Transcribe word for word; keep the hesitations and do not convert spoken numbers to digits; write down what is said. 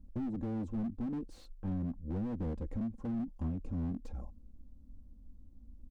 All the girls want bonnets, and where they're to come from I can't tell.